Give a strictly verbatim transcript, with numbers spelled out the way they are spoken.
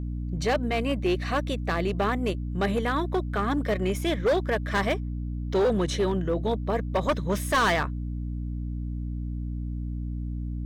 जब मैंने देखा कि तालिबान ने महिलाओं को काम करने से रोक रखा है, तो मुझे उन लोगों पर बहुत गुस्सा आया।